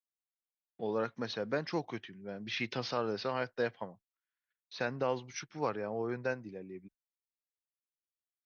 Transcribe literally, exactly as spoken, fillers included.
olarak mesela ben çok kötüyüm. Ben bir şey tasarlasam hayatta yapamam. Sende az buçuk bu var yani o yönden de ilerleyebilir.